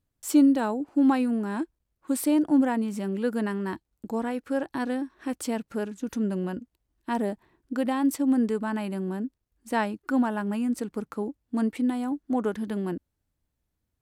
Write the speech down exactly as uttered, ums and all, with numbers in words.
सिन्धआव हुमायूँआ हुसैन उमरानीजों लोगो नांना गरायफोर आरो हाथियारफोर जथुमदोंमोन आरो गोदान सोमोन्दो बानायदोंमोन, जाय गोमालांनाय ओनसोलफोरखौ मोनफिन्नायाव मदद होदोंमोन।